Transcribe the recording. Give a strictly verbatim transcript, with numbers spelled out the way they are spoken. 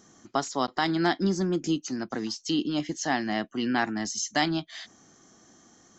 посла Танина незамедлительно провести неофициальное пленарное заседание